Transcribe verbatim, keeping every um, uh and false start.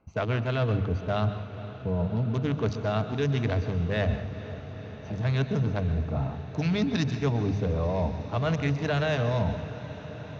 싹을 달라버릴 것이다, 뭐 어? 묻을 것이다, 이런 얘기를 하시는데 세상이 어떤 세상입니까? 국민들이 지켜보고 있어요. 가만히 계시질 않아요.